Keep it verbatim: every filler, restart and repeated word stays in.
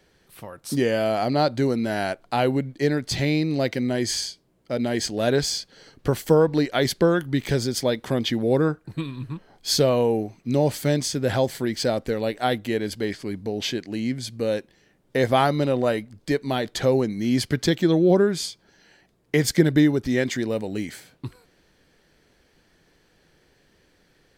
farts. Yeah, I'm not doing that. I would entertain like a nice a nice lettuce, preferably iceberg because it's like crunchy water. Mm-hmm. So no offense to the health freaks out there. Like I get it's basically bullshit leaves, but if I'm going to like dip my toe in these particular waters, it's going to be with the entry level leaf.